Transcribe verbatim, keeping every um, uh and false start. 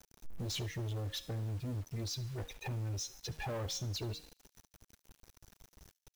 researchers are experimenting with the use of Rick cameras to power sensors.